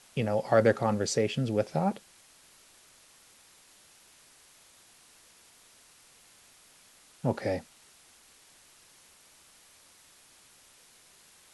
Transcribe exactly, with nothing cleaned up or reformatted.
you know, are there conversations with that? Okay.